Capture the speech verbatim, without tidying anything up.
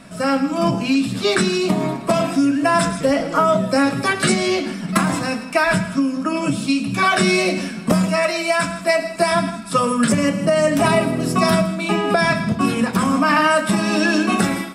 寒い日に僕らってお高き朝が来る光分かり合ってたそれでライフ